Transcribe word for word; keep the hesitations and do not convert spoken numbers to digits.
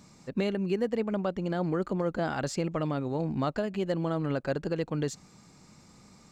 மேலும் இந்த திரைப்படம் பார்த்தீங்கன்னா முழுக்க முழுக்க அரசியல் படமாகவும் மக்களுக்கு இதன் மூலம் நல்ல கருத்துக்களை கொண்டு